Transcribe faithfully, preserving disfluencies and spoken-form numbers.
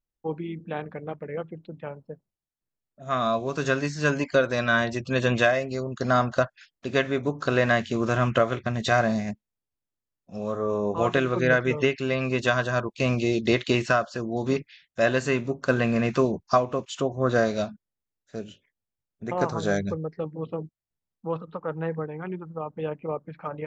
वो भी प्लान करना पड़ेगा फिर तो ध्यान से। हाँ, वो तो जल्दी से जल्दी कर देना है, जितने जन जाएंगे उनके नाम का टिकट भी बुक कर लेना है कि उधर हम ट्रैवल करने जा रहे हैं। और हाँ होटल बिल्कुल वगैरह भी मतलब। देख लेंगे, जहां जहां रुकेंगे डेट के हिसाब से वो भी पहले से ही बुक कर लेंगे, नहीं तो आउट ऑफ स्टॉक हो जाएगा फिर, हाँ दिक्कत हो हाँ जाएगा। बिल्कुल मतलब वो सब वो सब तो करना ही पड़ेगा, नहीं तो फिर वहाँ पे जाके वापस खाली